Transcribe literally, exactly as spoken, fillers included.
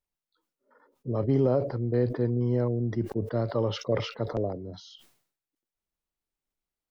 La vila també tenia un diputat a les Corts Catalanes.